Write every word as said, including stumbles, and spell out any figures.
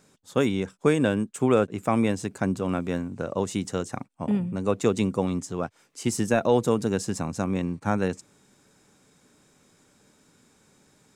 所以辉能除了一方面是看中那边的欧系车厂、哦嗯、能够就近供应之外，其实在欧洲这个市场上面它的